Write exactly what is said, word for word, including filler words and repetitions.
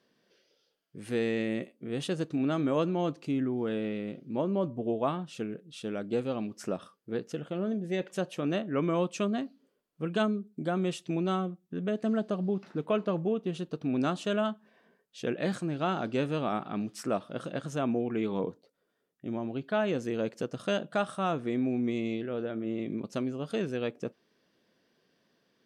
ו, ויש איזו תמונה מאוד מאוד כאילו מאוד מאוד ברורה של, של הגבר המוצלח, ואצל החילונים זה יהיה קצת שונה, לא מאוד שונה, אבל גם, גם יש תמונה, זה בהתאם לתרבות, לכל תרבות יש את התמונה שלה, של איך נראה הגבר המוצלח, איך, איך זה אמור להיראות. אם הוא אמריקאי אז זה יראה קצת אחר, ככה, ואם הוא מ, לא יודע, ממוצא מזרחי זה יראה קצת